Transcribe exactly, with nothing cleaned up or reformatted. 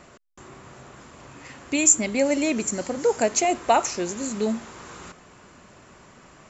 песня белый лебедь на пруду качает павшую звезду